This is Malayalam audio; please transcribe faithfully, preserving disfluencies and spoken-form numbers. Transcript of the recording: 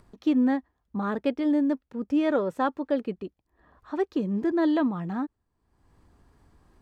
എനിക്ക് ഇന്ന് മാർക്കറ്റിൽ നിന്ന് പുതിയ റോസാപ്പൂക്കൾ കിട്ടി. അവയ്ക്ക് എന്ത് നല്ല മണാ.